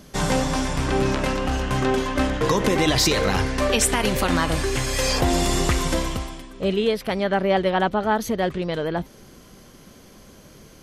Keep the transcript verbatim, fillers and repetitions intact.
COPE de la Sierra. Estar informado. El I E S Cañada Real de Galapagar será el primero de la